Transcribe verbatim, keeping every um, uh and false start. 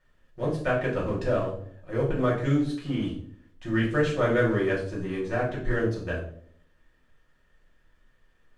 Once back at the hotel, I opened my Q's key to refresh my memory as to the exact appearance of that